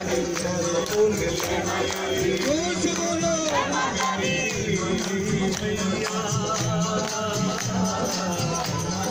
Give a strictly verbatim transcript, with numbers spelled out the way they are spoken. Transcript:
बोलो